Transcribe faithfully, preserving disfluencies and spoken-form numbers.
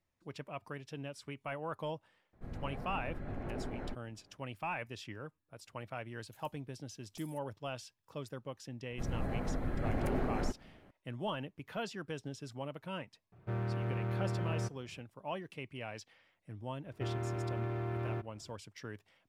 which have upgraded to NetSuite by Oracle. twenty-five, NetSuite turns twenty-five this year. That's twenty-five years of helping businesses do more with less, close their books in days, not weeks, and drive down costs. And one, because your business is one of a kind. So you get a customized solution for all your K P Is in one efficient system with that one source of truth.